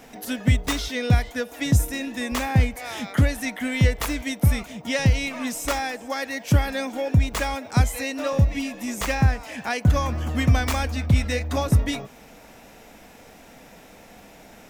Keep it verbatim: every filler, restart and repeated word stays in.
To be dishing like the feast in the night. Crazy creativity, yeah, it resides. Why they trying to hold me down? I say no, be this guy. I come with my magic, they cause big